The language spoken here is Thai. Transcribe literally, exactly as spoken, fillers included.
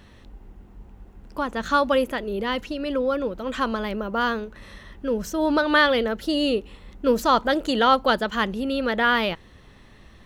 กว่าจะเข้าบริษัทนี้ได้พี่ไม่รู้ว่าหนูต้องทำอะไรมาบ้างหนูสู้มากๆเลยนะพี่หนูสอบตั้งกี่รอบกว่าจะผ่านที่นี่มาได้อะ